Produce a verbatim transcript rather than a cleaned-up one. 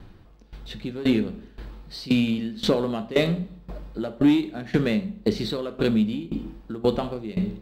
Ce qui veut dire, s'il sort le matin, la pluie en chemin, et s'il sort l'après-midi, le beau temps revient.